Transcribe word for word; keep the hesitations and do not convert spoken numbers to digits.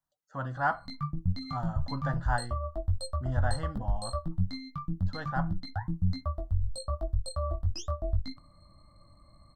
สวัสดีครับคุณแต่งไทยมีอะไรให้หมอช่วยครับ